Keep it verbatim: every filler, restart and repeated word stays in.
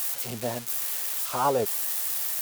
Amen. Hallelujah.